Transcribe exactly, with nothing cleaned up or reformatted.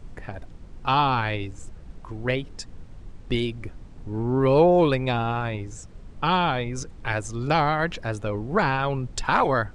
had eyes, great, big, rolling eyes, eyes as large as the round tower.